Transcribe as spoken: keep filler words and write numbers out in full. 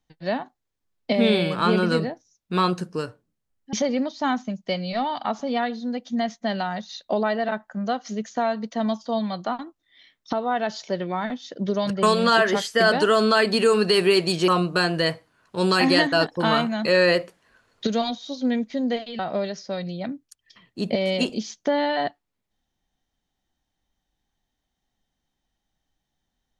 Hmm, e, anladım. diyebiliriz. Mantıklı. İşte remote sensing deniyor. Aslında yeryüzündeki nesneler, olaylar hakkında fiziksel bir teması olmadan hava araçları var. Drone deniyor, Dronlar uçak işte gibi. dronlar giriyor mu devreye diyeceğim ben de. Onlar geldi aklıma. Aynen. Evet. Dronesuz mümkün değil, öyle söyleyeyim. İt, E, i- işte